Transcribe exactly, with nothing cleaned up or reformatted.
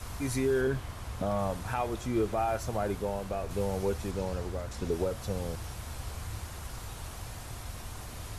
easier? Um, how would you advise somebody going about doing what you're doing in regards to the webtoon?